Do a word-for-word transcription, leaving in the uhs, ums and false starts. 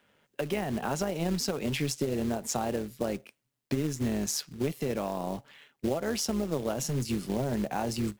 again, as I am so interested in that side of like business with it all, what are some of the lessons you've learned as you've